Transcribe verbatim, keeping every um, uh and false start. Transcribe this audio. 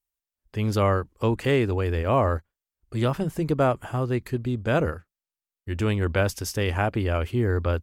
Things are okay the way they are, but you often think about how they could be better. You're doing your best to stay happy out here, but